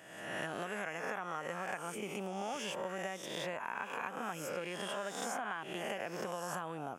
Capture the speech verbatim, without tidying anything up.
no vyhrať aktora mladého, tak vlastne ty mu môžeš povedať, že ak, ako má históriu ten človek, čo sa má pýtať, aby to bolo zaujímavé.